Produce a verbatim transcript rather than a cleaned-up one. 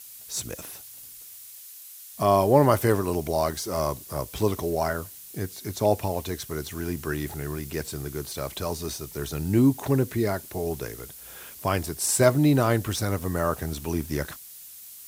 Smith. Uh, one of my favorite little blogs, uh, uh, Political Wire. It's it's all politics, but it's really brief and it really gets in the good stuff. Tells us that there's a new Quinnipiac poll, David, finds that seventy-nine percent of Americans believe the